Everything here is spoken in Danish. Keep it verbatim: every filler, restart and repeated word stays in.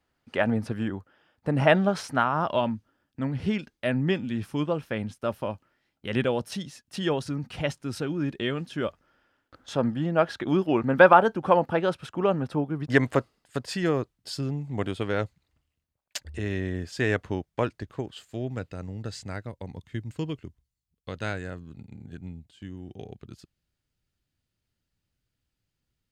gerne vil interviewe, den handler snarere om nogle helt almindelige fodboldfans, der for ja, lidt over ti år siden kastede sig ud i et eventyr, som vi nok skal udrulle. Men hvad var det, du kom og prikkede os på skulderen med, Toge? Vi... Jamen, for, for ti år siden må det jo så være, øh, ser jeg på bold punktum d k's forum, at der er nogen, der snakker om at købe en fodboldklub. Og der er jeg nitten tyve år på det tid.